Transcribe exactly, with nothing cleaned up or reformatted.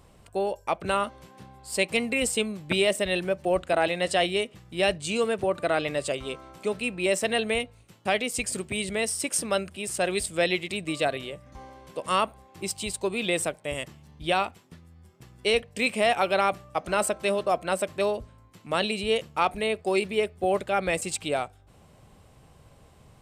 को अपना secondary SIM B S N L में पोर्ट करा लेना चाहिए या जियो में पोर्ट करा लेना चाहिए, क्योंकि बी एस एन एल में थर्टी सिक्स रुपीज़ में सिक्स मंथ की सर्विस वैलिडिटी दी जा रही है, तो आप इस चीज़ को भी ले सकते हैं। या एक ट्रिक है, अगर आप अपना सकते हो तो अपना सकते हो। मान लीजिए आपने कोई भी एक पोर्ट का मैसेज किया